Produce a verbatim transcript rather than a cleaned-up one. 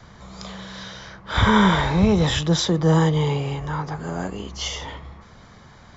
видишь, до свидания ей надо говорить.